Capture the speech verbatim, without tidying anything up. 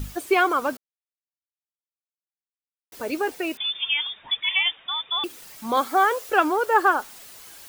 तस्याम् अव परिवर्तयति महान् प्रमोदः।